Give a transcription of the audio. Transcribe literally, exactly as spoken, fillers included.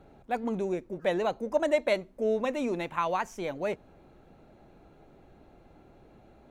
แล้วมึงดูกูเป็นหรือเปล่ากูก็ไม่ได้เป็นกูไม่ได้อยู่ในภาวะเสี่ยงเว้ย